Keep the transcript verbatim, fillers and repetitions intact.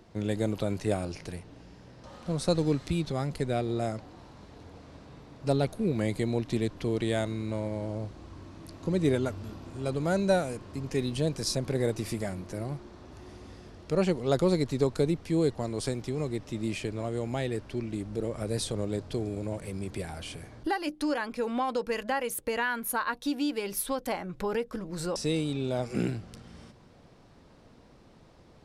ne legano tanti altri. Sono stato colpito anche dalla, dall'acume che molti lettori hanno. Come dire, la, la domanda intelligente è sempre gratificante, no? Però la cosa che ti tocca di più è quando senti uno che ti dice non avevo mai letto un libro, adesso ne ho letto uno e mi piace. La lettura è anche un modo per dare speranza a chi vive il suo tempo recluso. Se il...